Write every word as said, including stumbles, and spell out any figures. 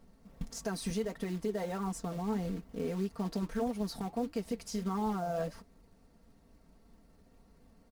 C'est un sujet d'actualité d'ailleurs en ce moment. Et, et oui, quand on plonge, on se rend compte qu'effectivement, euh,